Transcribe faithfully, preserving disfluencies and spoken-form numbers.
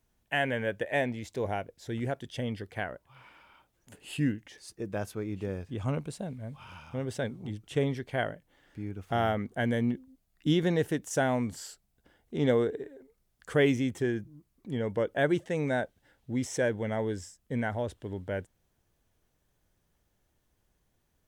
And then at the end, you still have it. So you have to change your carrot. Huge. That's what you did. Yeah, one hundred percent, man. Wow. one hundred percent. You change your carrot. Beautiful. Um, and then even if it sounds, you know, crazy to, you know, but everything that we said when I was in that hospital bed,